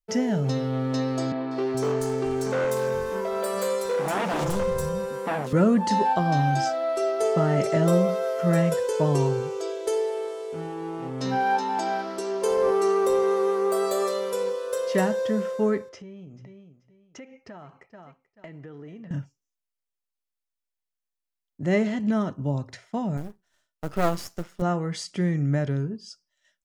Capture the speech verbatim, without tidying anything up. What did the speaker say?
Dill. Road to Oz by L. Frank Baum. Chapter fourteen. Tick-tock and Billina. They had not walked far across the flower-strewn meadows